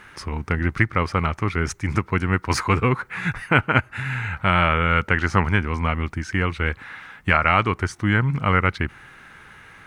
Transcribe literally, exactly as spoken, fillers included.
takže priprav sa na to, že s týmto pôjdeme po schodoch. A, takže som hneď oznámil T C L, že ja rád otestujem, ale radšej